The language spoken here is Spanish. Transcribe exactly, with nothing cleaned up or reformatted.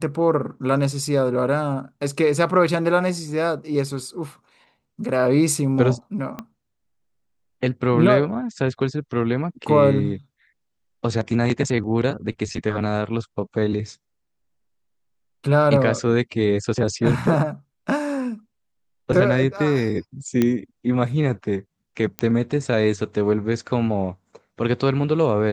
que por la necesidad lo hará. Es que se aprovechan de la necesidad y eso es, uf, Pero es- gravísimo. No, el no, problema, ¿sabes cuál es el problema? ¿cuál? Que, o sea, a ti nadie te asegura de que sí te van a dar los papeles. En Claro. caso de que eso sea cierto, o sea, Te- nadie ah, te, sí, imagínate que te metes a eso, te vuelves como, porque todo el mundo lo va a ver.